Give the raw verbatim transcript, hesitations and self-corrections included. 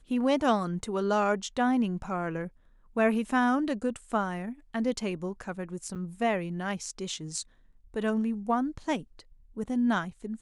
He went on to a large dining parlour, where he found a good fire and a table covered with some very nice dishes, but only one plate with a knife in